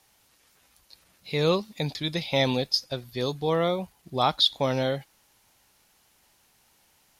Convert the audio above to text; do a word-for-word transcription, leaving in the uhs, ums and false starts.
Hill and through the hamlets of Villborough, Locks Corner,